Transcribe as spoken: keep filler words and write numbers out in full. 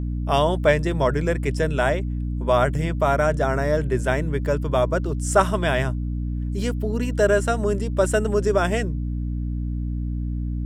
आउं पंहिंजे modular kitchen लाइ वाढे पारां ॼाणायल डिज़ाइन विकल्प बाबति उत्साह में आहियां। इहे पूरी तरह सां मुंहिंजी पसंदि मूजिबि आहिनि।